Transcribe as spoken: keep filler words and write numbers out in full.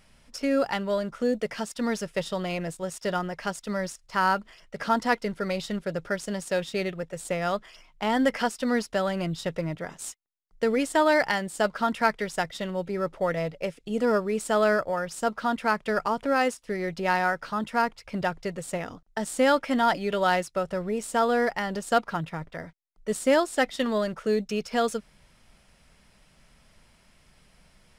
to and will include the customer's official name as listed on the Customers tab, the contact information for the person associated with the sale, and the customer's billing and shipping address. The reseller and subcontractor section will be reported if either a reseller or subcontractor authorized through your D I R contract conducted the sale. A sale cannot utilize both a reseller and a subcontractor. The sales section will include details of